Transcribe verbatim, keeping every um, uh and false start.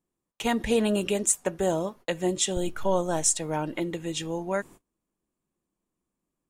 Campaigning against the bill eventually coalesced around individual work.